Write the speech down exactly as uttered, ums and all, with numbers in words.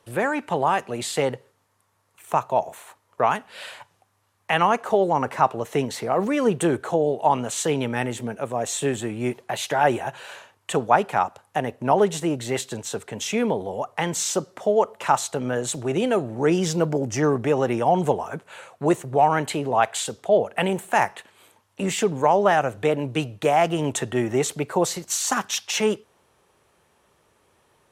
very politely said, fuck off, right? And I call on a couple of things here. I really do call on the senior management of Isuzu Ute Australia to wake up and acknowledge the existence of consumer law and support customers within a reasonable durability envelope with warranty-like support. And in fact, you should roll out of bed and be gagging to do this because it's such cheap